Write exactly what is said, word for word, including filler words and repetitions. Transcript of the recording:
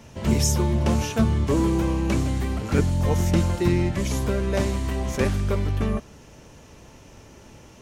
Ils sont mon chapeau, profiter du soleil, faire comme tout.